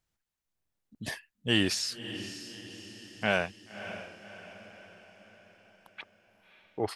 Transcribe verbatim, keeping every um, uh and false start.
Isso. É. O